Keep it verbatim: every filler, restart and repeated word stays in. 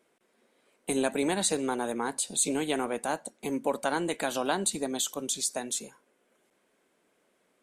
En la primera setmana de maig, si no hi ha novetat, en portaran de casolans i de més consistència.